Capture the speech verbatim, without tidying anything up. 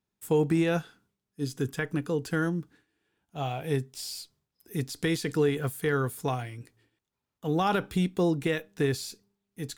phobia is the technical term. Uh, it's it's basically a fear of flying. A lot of people get this, it's